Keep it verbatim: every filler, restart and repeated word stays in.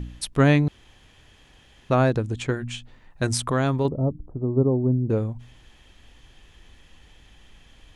sprang side of the church and scrambled up to the little window.